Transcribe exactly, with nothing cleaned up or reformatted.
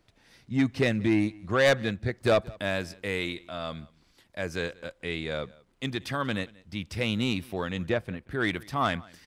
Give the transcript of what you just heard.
You can be grabbed and picked up as a um, as a, a, a uh, indeterminate detainee for an indefinite period of time.